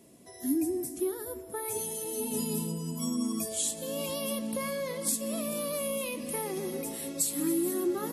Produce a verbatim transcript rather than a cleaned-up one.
शीतल शीतल छाया